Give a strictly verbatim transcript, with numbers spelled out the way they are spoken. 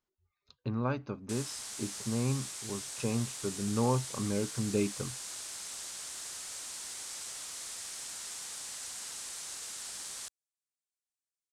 In light of this, its name was changed to the North American datum.